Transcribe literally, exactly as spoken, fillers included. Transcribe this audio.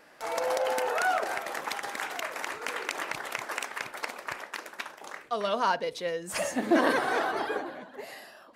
Aloha, bitches.